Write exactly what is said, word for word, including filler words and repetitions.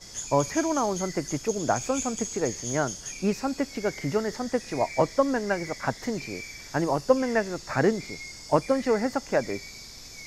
어, 새로 나온 선택지, 조금 낯선 선택지가 있으면 이 선택지가 기존의 선택지와 어떤 맥락에서 같은지, 아니면 어떤 맥락에서 다른지, 어떤 식으로 해석해야 될지,